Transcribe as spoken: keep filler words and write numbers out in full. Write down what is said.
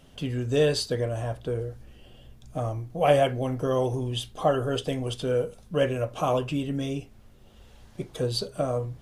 to do this, they're going to have to... Um, well, I had one girl whose part of her thing was to write an apology to me because um,